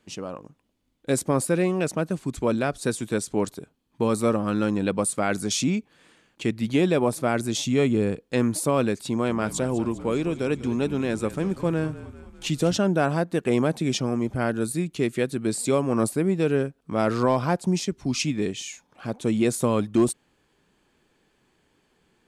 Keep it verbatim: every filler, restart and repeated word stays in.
میشه برامون. اسپانسر این قسمت فوتبال لب سسوت اسپورت، بازار آنلاین لباس ورزشی که دیگه لباس ورزشیای امسال تیمای مطرح اروپایی رو داره دونه دونه اضافه میکنه. کیتاش هم در حد قیمتی که شما میپردازید کیفیت بسیار مناسبی داره و راحت میشه پوشیدش حتی یه سال دو سال.